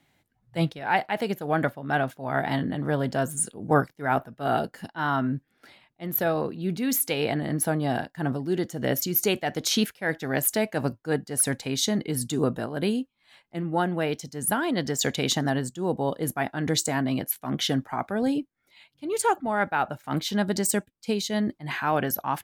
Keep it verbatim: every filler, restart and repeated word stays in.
Thank you. I, I think it's a wonderful metaphor and, and really does work throughout the book. Um, and so you do state, and, and Sonia kind of alluded to this, you state that the chief characteristic of a good dissertation is doability. And one way to design a dissertation that is doable is by understanding its function properly. Can you talk more about the function of a dissertation and how it is often